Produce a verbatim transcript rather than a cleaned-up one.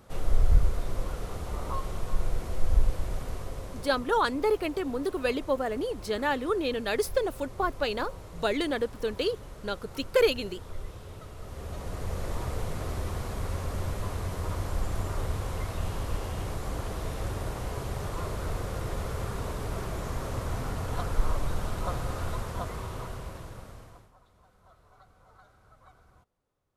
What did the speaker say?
జామ్లో అందరికంటే ముందుకు వెళ్ళిపోవాలని జనాలు నేను నడుస్తున్న ఫుట్పాత్ పైన బళ్ళు నడుపుతుంటే నాకు తిక్కరేగింది.